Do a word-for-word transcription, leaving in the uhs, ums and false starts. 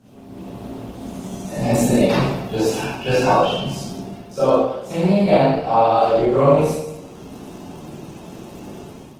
And hence the name, just, just halogens. So, same thing again, uh, you're growing these